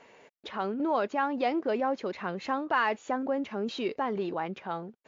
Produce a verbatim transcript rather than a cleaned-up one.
承诺将严格要求厂商把相关程序办理完成。